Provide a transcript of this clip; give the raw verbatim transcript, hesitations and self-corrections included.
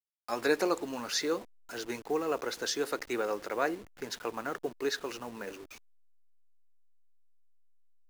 El dret a l'acumulació es vincula a la prestació efectiva del treball fins que el menor complisca els nou mesos.